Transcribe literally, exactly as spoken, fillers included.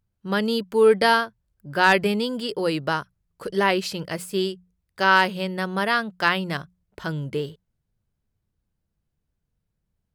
ꯃꯅꯤꯄꯨꯔꯗ ꯒꯥꯔꯗꯦꯅꯤꯡꯒꯤ ꯑꯣꯏꯕ ꯈꯨꯠꯂꯥꯏꯁꯤꯡ ꯑꯁꯤ ꯀꯥ ꯍꯦꯟꯅ ꯃꯔꯥꯡ ꯀꯥꯏꯅ ꯐꯪꯗꯦ꯫